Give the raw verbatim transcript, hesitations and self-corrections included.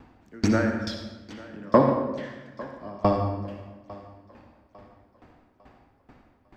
It was nice. You know? Uh,